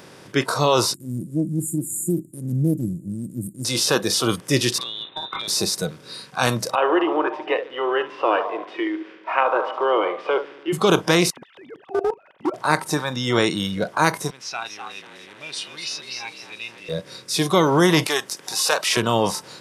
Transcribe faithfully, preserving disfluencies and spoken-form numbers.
because as you said, this sort of digital system, and I really wanted to get your insight into how that's growing. So you've got a base, you're active in the U A E, you're active in Saudi Arabia, you're most recently active in India, so you've got a really good perception of